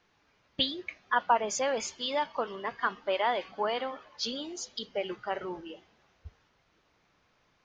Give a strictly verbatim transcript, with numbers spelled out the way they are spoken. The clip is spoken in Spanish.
Pink aparece vestida con una campera de cuero, jeans y peluca rubia.